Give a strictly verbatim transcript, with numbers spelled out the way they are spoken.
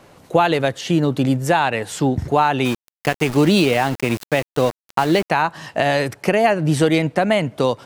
quale vaccino utilizzare su quali categorie anche rispetto all'età, eh, crea disorientamento